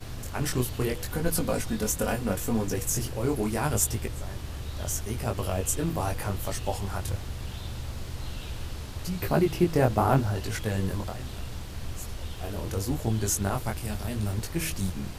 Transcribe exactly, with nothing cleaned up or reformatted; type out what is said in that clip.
Anschlussprojekt könnte zum Beispiel das dreihundertfünfundsechzig Euro Jahresticket sein, das Reka bereits im Wahlkampf versprochen hatte. Die Qualität der Bahnhaltestellen im Rheinland ist bei einer Untersuchung des Nahverkehr Rheinland gestiegen.